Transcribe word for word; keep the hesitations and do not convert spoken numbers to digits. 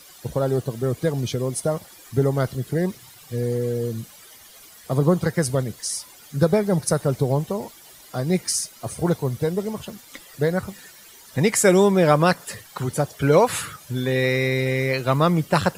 יכולה להיות הרבה יותר משל אולסטאר, בלא מעט מקרים. אבל בואו נתרכז בניקס. נדבר גם קצת על טורונטו. הניקס הפכו לקונטנדרים עכשיו, בעיניך? הניקס עלו מרמת קבוצת פלייאוף לרמה מתחת